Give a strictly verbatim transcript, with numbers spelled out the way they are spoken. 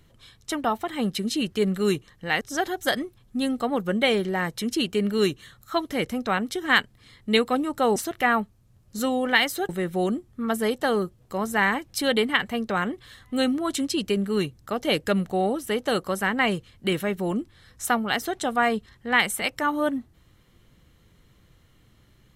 Trong đó phát hành chứng chỉ tiền gửi lãi rất hấp dẫn, nhưng có một vấn đề là chứng chỉ tiền gửi không thể thanh toán trước hạn nếu có nhu cầu suất cao. Dù lãi suất về vốn mà giấy tờ có giá chưa đến hạn thanh toán, người mua chứng chỉ tiền gửi có thể cầm cố giấy tờ có giá này để vay vốn, song lãi suất cho vay lại sẽ cao hơn.